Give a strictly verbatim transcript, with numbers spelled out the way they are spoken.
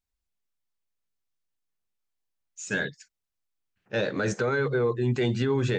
Certo. É, mas então eu, eu entendi o, gê-